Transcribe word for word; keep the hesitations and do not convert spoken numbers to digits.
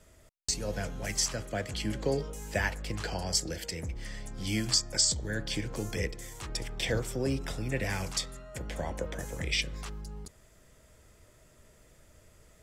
See all that white stuff by the cuticle? That can cause lifting. Use a square cuticle bit to carefully clean it out for proper preparation.